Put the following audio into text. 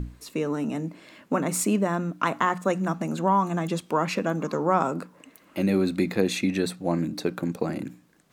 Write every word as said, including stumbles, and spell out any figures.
feeling. And when I see them, I act like nothing's wrong and I just brush it under the rug. And it was because she just wanted to complain.